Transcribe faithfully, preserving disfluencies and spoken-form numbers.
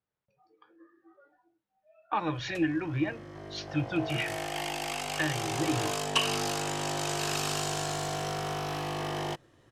Aḍebsi n llubyan s temtuntiḥet.